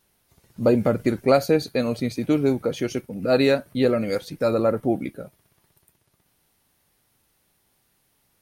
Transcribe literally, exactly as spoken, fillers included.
Va impartir classes en els instituts d'educació secundària i a la Universitat de la República.